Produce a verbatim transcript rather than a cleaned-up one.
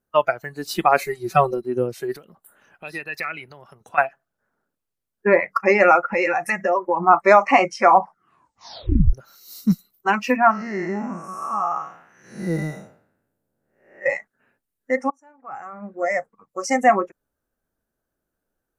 到百分之七八十以上的这个水准了，而且在家里弄很快。对，可以了，可以了，在德国嘛，不要太挑，能吃上。嗯，对，在中餐馆，我也我现在我就